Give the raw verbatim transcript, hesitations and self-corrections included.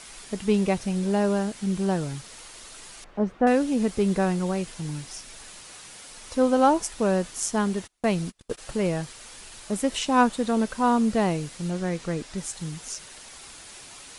had been getting lower and lower, as though he had been going away from us, till the last words sounded faint but clear, as if shouted on a calm day from a very great distance.